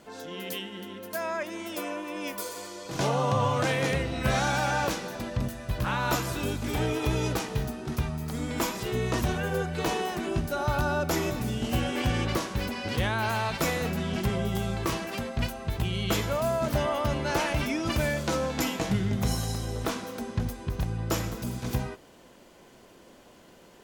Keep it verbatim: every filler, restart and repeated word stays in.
知りたい俺が熱く口づけるたびにやけに色のない夢を見る